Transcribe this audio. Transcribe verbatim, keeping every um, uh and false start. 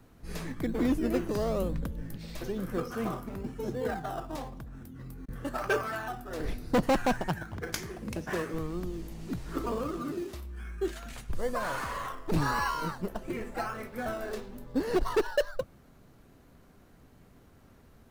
Confused with the club. Sing, Chris, sing. Sing. No. I'm a rapper. Just go, ooh. Right now. He's got a gun.